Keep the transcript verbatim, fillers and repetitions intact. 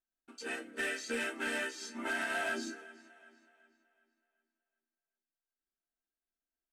Send this in this mess.